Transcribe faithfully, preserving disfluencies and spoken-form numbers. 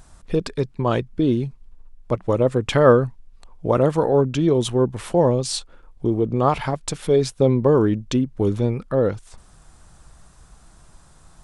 Hit it might be, but whatever terror, whatever ordeals were before us, we would not have to face them buried deep within earth.